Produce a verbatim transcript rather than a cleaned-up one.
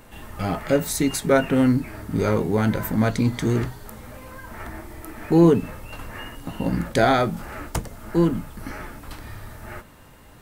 uh, F six button, we want a formatting tool, good, home tab, good.